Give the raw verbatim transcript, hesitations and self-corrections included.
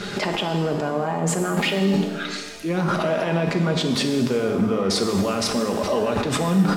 touch on Libella as an option? Yeah, I, and I could mention too the, the sort of last more elective one,